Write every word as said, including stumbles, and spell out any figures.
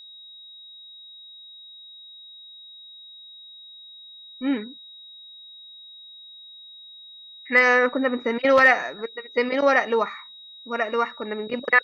امم احنا كنا بنسميه ورق، كنا بنسميه ورق لوح. ورق لوح كنا بنجيبه.